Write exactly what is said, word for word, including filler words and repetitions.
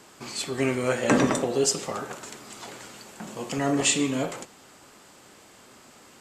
So we're going to go ahead and pull this apart. Open our machine up.